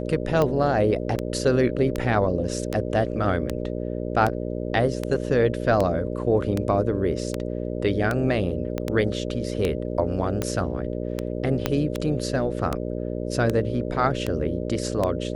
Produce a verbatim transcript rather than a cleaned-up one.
Capel lay absolutely powerless at that moment, but as the third fellow caught him by the wrist, the young man wrenched his head on one side and heaved himself up so that he partially dislodged